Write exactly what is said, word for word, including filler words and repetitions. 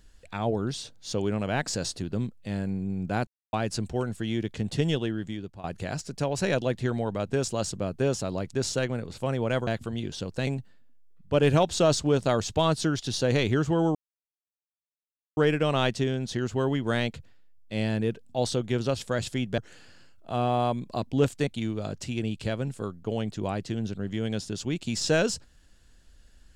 hours, so we don't have access to them. And that's why it's important for you to continually review the podcast to tell us, hey, I'd like to hear more about this, less about this. I like this segment. It was funny, whatever, back from you. So thing, but it helps us with our sponsors to say, hey, here's where we're rated on iTunes. Here's where we rank. And it also gives us fresh feedback. Um, uplifting you, uh, T and E Kevin, for going to iTunes and reviewing us this week. He says,